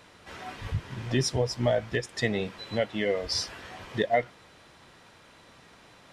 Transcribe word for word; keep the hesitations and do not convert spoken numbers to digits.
This was my destiny, not yours, the